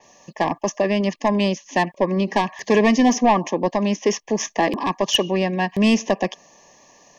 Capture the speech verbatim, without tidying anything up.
Postawienie w to miejsce pomnika, który będzie nas łączył, bo to miejsce jest puste, a potrzebujemy miejsca takiego